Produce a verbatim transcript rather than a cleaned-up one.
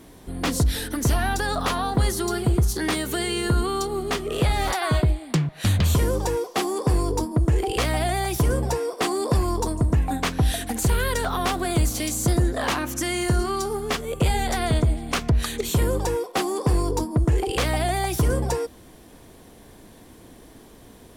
I'm tired of always waiting for you, yeah. You, yeah, you. I'm tired of always chasing after you, yeah. You, yeah, you.